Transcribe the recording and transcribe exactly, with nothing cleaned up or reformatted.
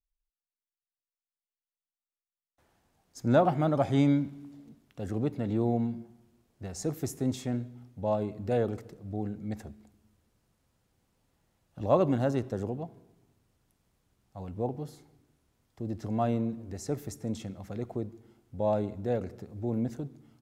بسم الله الرحمن الرحيم. تجربتنا اليوم The Surface Tension by Direct Ball Method. الغرض من هذه التجربة أو البربس to determine the surface tension of a liquid by direct ball method